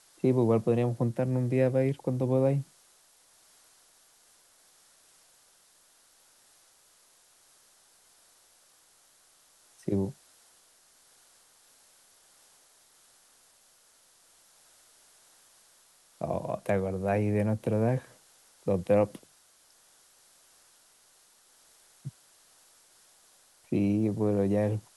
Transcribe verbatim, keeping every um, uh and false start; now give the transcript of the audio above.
Sí, pues igual podríamos juntarnos un día para ir cuando podáis. Sí, pues. Oh, ¿te acordáis de nuestro tag? Los drop. Sí, pero ya